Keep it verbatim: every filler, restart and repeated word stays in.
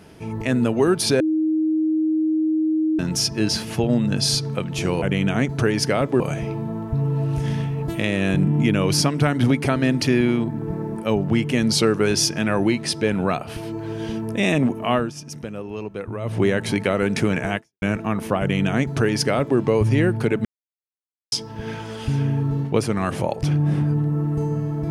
And the word says is fullness of joy. Friday night, praise God, we're joy. And, you know, sometimes we come into a weekend service and our week's been rough. And ours has been a little bit rough. We actually got into an accident on Friday night. Praise God, we're both here. Could have been. Wasn't our fault.